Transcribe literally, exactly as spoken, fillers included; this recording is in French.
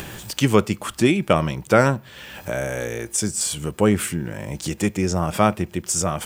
qui va t'écouter, puis en même temps, euh, tu veux pas influ- inquiéter tes enfants, tes, tes petits-enfants